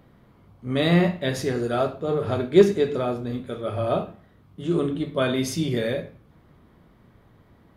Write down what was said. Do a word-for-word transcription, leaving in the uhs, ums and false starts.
मैं ऐसे हजरात पर हरगिज़ एतराज़ नहीं कर रहा, ये उनकी पॉलिसी है।